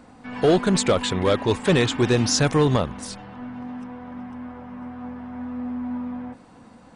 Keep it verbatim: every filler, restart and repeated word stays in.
All construction work will finish within several months.